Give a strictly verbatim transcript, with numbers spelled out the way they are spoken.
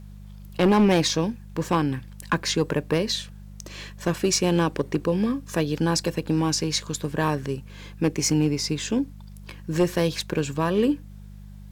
ένα μέσο που θα είναι αξιοπρεπές, θα αφήσει ένα αποτύπωμα, θα γυρνάς και θα κοιμάσαι ήσυχο το βράδυ με τη συνείδησή σου, δεν θα έχεις προσβάλει